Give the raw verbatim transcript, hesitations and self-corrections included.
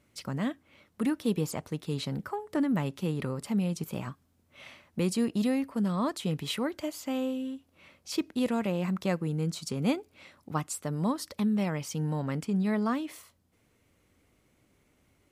치거나 무료 케이비에스 애플리케이션 콩 또는 마이케이로 참여해 주세요. 매주 일요일 코너 지엠피 Short Essay 십일월에 함께하고 있는 주제는 What's the most embarrassing moment in your life?